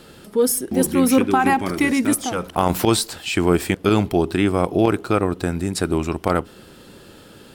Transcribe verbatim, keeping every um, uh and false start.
Spus despre uzurparea de puterii de stat. de stat. Am fost și voi fi împotriva oricăror tendințe de uzurpare.